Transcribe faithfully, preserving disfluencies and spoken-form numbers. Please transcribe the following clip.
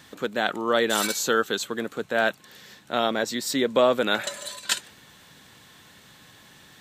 Put that right on the surface. We're going to put that, um, as you see above, in a